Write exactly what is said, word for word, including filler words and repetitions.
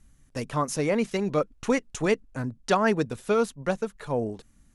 They can't say anything but twit twit and die with the first breath of cold.